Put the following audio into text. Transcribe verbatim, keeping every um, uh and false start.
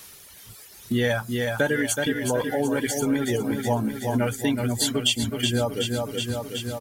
Yeah, yeah. Batteries people are already familiar with one and are thinking of switching to the other.